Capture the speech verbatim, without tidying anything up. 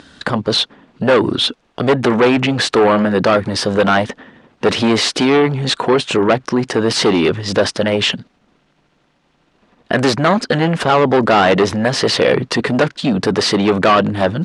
compass, knows, amid the raging storm and the darkness of the night, that he is steering his course directly to the city of his destination. And is not an infallible guide as necessary to conduct you to the city of God in heaven?